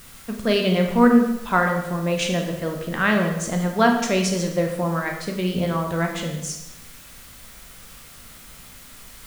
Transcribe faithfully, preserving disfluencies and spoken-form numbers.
have played an important part in the formation of the Philippine Islands and have left traces of their former activity in all directions.